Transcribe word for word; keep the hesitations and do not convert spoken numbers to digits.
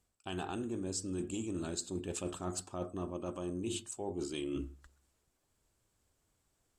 Eine angemessene Gegenleistung der Vertragspartner war dabei nicht vorgesehen.